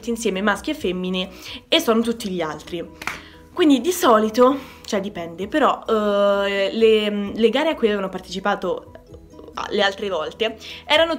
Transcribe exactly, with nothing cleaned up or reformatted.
insieme maschi e femmine e sono tutti gli altri. Quindi di solito, cioè dipende, però uh, le, le gare a cui avevano partecipato le altre volte erano